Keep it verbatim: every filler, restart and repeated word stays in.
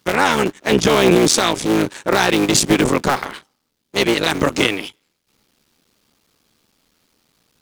around enjoying himself, you know, riding this beautiful car. Maybe a Lamborghini.